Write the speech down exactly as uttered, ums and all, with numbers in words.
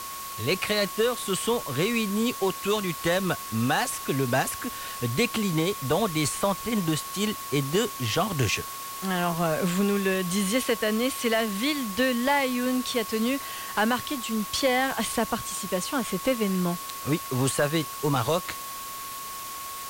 Les créateurs se sont réunis autour du thème masque, le masque, décliné dans des centaines de styles et de genres de jeux. Alors, vous nous le disiez, cette année, c'est la ville de Laâyoune qui a tenu à marquer d'une pierre sa participation à cet événement. Oui, vous savez, au Maroc,